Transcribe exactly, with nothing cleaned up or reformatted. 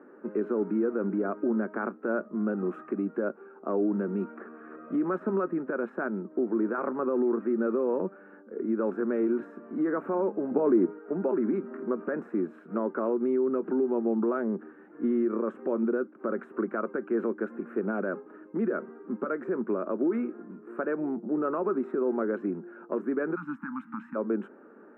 És el dia d'enviar una carta manuscrita a un amic. I m'ha semblat interessant oblidar-me de l'ordinador i dels e-mails i agafar un boli, un boli Vic, no et pensis, no cal ni una pluma Montblanc, i respondre't per explicar-te què és el que estic fent ara. Mira, per exemple, avui farem una nova edició del magazín. Els divendres estem especialment